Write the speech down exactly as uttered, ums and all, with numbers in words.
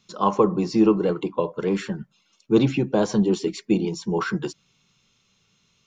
offered by Zero Gravity Corporation, very few passengers experience motion distress.